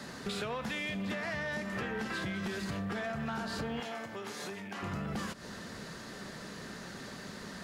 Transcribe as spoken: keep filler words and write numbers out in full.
So dejected, she just grabbed my sympathy.